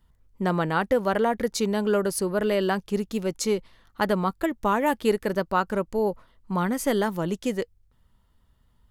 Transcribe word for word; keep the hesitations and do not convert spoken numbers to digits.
நம்ம நாட்டு வரலாற்றுச் சின்னங்களோட சுவர்ல எல்லாம் கிறுக்கி வச்சு அத மக்கள் பாழாக்கி இருக்கிறத பாக்கறப்போ மனசெல்லாம் வலிக்குது.